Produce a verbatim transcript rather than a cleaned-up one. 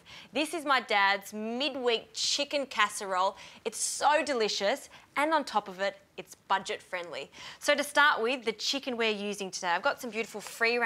This is my dad's midweek chicken casserole. It's so delicious, and on top of it, it's budget friendly. So to start with, the chicken we're using today, I've got some beautiful free range